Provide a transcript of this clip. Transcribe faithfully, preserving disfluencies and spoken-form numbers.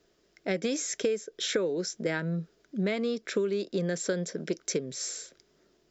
As this case shows, there are many truly innocent victims.